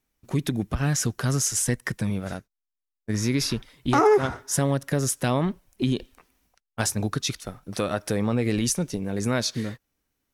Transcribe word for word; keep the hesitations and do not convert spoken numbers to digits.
които го правя, се оказа съседката ми, брат. Разбираш ли? И така, само е така заставам и аз не го качих това. А той има нерелиснати, нали знаеш? Да.